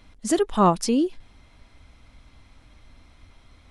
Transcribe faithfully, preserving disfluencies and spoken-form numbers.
Is it a party?